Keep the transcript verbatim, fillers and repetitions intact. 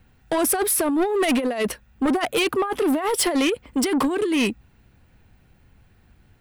ओ सब समूह में गेलथि, मुदा एकमात्र वह छली जे घुरली।